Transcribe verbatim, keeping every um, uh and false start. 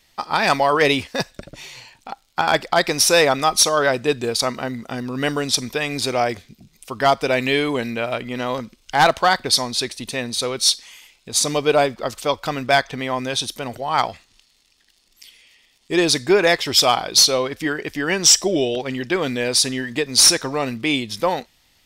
I am already, I, I can say I'm not sorry I did this. I'm, I'm, I'm remembering some things that I forgot that I knew, and, uh, you know, out of practice on sixty ten. So it's, it's some of it I've, I've felt coming back to me on this. It's been a while. It is a good exercise. So if you're, if you're in school and you're doing this and you're getting sick of running beads, don't,